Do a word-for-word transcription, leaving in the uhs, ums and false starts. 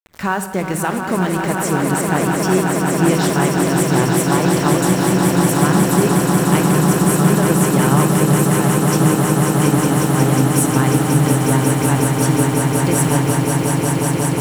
Cast der Gesamtkommunikation des K I T. Wir schreiben das Jahr zweitausendfünfundzwanzig, ein ganz besonderes Jahr für das K I T, denn wir feiern zweihundert Jahre K I T. Deshalb